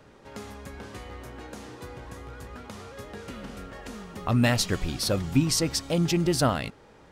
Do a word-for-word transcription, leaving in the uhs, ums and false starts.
A masterpiece of V six engine design,